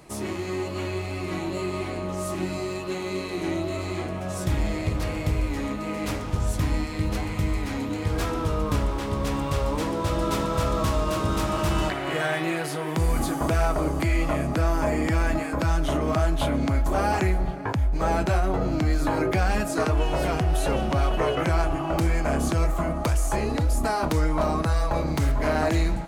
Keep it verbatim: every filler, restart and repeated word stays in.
Я не зову тебя богиней, да, и я не Дон Жуан, чем мы творим. Мадам, извергается вулкан, все по программе. Мы на серфе по синим с тобой волнам, и мы горим.